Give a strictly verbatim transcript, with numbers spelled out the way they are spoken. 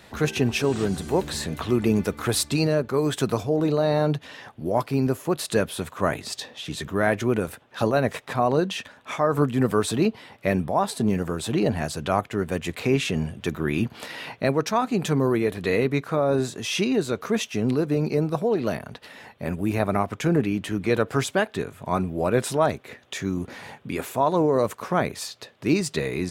Christian children's books, including The Christina Goes to the Holy Land, Walking the Footsteps of Christ. She's a graduate of Hellenic College, Harvard University, and Boston University, and has a Doctor of Education degree. And we're talking to Maria today because she is a Christian living in the Holy Land, and we have an opportunity to get a perspective on what it's like to be a follower of Christ these days